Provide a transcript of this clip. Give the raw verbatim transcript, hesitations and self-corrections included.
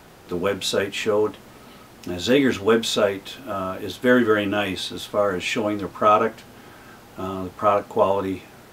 the website showed. Now, Zager's website uh, is very, very nice as far as showing their product, uh, the product quality